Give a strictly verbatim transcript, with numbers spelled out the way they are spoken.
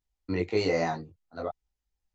امريكيه يعني. انا